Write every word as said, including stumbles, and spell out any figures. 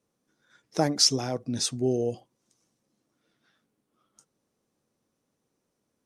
Thanks Loudness War.